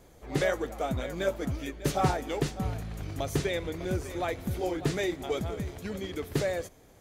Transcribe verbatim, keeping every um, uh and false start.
Marathon, I never get tired. My stamina's like Floyd Mayweather. You need a fast